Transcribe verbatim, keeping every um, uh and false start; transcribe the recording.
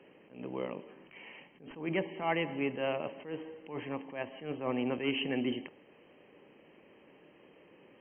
in the world. And so we get started with uh, a first portion of questions on innovation and digital.